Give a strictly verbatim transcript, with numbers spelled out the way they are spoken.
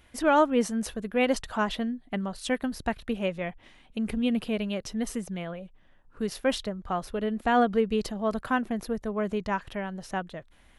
These were all reasons for the greatest caution and most circumspect behaviour in communicating it to Missus Maylie, whose first impulse would infallibly be to hold a conference with the worthy doctor on the subject.